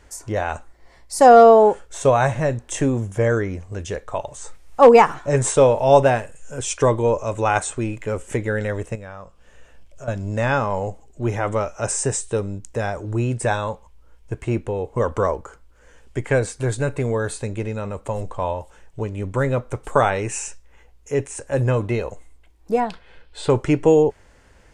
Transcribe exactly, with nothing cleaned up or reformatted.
Yeah. So. So I had two very legit calls. Oh, yeah. And so all that struggle of last week of figuring everything out, uh, now we have a, a system that weeds out the people who are broke. Because there's nothing worse than getting on a phone call when you bring up the price, it's a no deal. Yeah. So people